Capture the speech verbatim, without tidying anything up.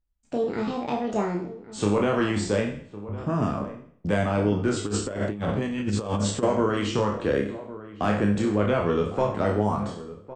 thing I have ever done. So whatever you say? Huh. Then I will disrespecting opinions on strawberry shortcake. I can do whatever the fuck I want.